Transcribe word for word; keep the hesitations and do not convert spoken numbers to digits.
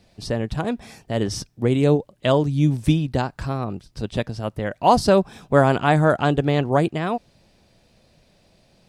Standard Time. That is radio L U V dot com. So check us out there. Also, we're on iHeart On Demand right now.